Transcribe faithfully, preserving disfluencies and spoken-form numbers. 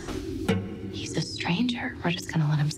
He's a stranger. We're just gonna let him